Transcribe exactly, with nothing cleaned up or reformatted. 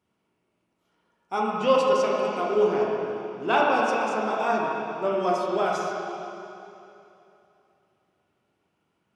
Ang Diyos na sangkatauhan laban sa kasamaan ng waswas